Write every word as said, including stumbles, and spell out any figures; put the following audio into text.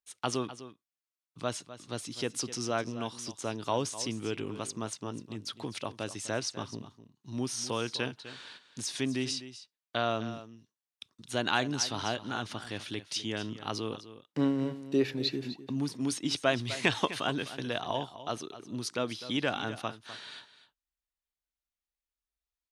Also, was was ich jetzt sozusagen noch sozusagen rausziehen würde und was was man in Zukunft auch bei sich selbst machen muss, sollte, das finde ich, ähm, sein eigenes Verhalten einfach reflektieren. Also, Mhm, definitiv. muss muss ich bei mir auf alle Fälle auch, also, muss, glaube ich, jeder einfach